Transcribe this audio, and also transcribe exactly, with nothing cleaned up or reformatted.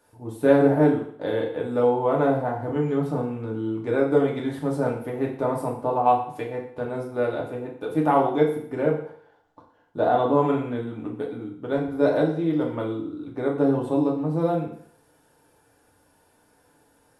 والسعر حلو. آه، لو انا هاممني مثلا الجراب ده ما يجيليش مثلا في حته مثلا طالعه، في حته نازله، لا في حته في تعوجات في الجراب، لا انا ضامن ان الب- البراند ده قال لي لما الجراب ده هيوصل لك مثلا